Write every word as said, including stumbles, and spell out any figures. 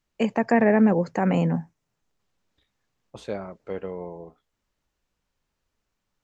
esta carrera me gusta menos. O sea, pero